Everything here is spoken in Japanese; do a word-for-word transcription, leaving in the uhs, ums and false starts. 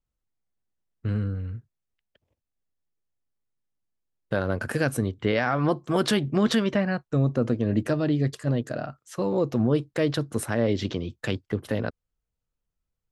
うん。だからなんかくがつに行って、いやー、もう、もうちょい、もうちょい見たいなって思った時のリカバリーが効かないから、そう思うともう一回ちょっと早い時期に一回行っておきたいな。